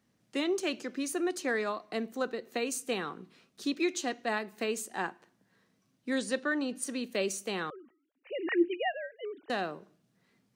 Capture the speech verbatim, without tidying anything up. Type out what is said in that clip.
Then take your piece of material and flip it face down. Keep your chip bag face up. Your zipper needs to be face down. So,